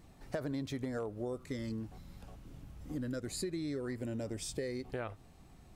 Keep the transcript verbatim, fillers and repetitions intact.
have an engineer working in another city or even another state. Yeah.